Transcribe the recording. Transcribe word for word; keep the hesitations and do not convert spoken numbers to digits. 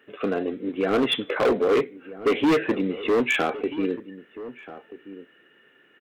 von einem indianischen Cowboy, der hier für die Mission Schafe hielt.